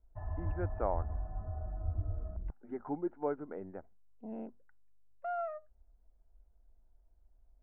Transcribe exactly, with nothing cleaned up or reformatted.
Ich würde sagen, wir kommen jetzt mal zum Ende.